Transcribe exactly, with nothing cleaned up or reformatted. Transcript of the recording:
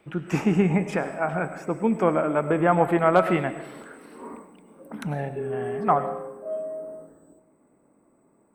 tutti, cioè, a questo punto la, la beviamo fino alla fine. Eh, no.